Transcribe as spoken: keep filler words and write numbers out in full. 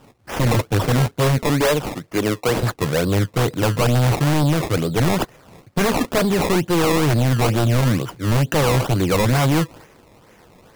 si las personas pueden cambiar, si tienen cosas que realmente las dañan a sí mismos o a los demás. Pero ese cambio siempre debe venir de ellos mismos. Nunca debemos obligar a nadie